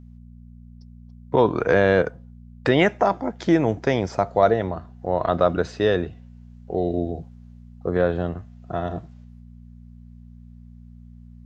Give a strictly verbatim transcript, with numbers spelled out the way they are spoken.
Pô, é, tem etapa aqui, não tem? Em Saquarema? Ou a W S L? Ou tô viajando? Ah,